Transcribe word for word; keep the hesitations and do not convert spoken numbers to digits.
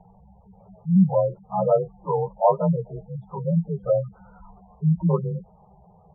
Meanwhile, Ada explored alternative instrumentation, including